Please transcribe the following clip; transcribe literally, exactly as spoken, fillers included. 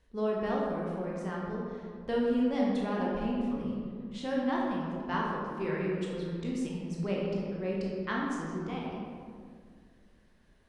Lord Belpher, for example, though he limped rather painfully, showed nothing of the baffled fury which was reducing his weight at the rate of ounces a day.